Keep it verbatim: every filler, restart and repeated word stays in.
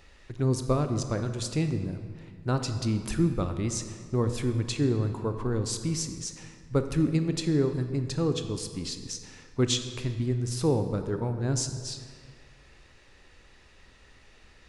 It knows bodies by understanding them, not indeed through bodies, nor through material and corporeal species, but through immaterial and intelligible species, which can be in the soul by their own essence.